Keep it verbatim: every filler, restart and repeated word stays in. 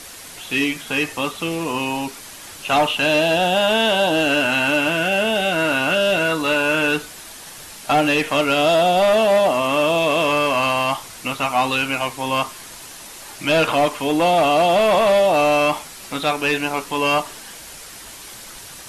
פסיק פסוק שלשלס הנפרה נוסח א' מרחק כפולה מרחק כפולה נוסח ב' מרחק כפולה